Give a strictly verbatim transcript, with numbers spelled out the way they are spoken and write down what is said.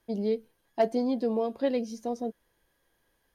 atteignit de moins près l'existence intellectuelle.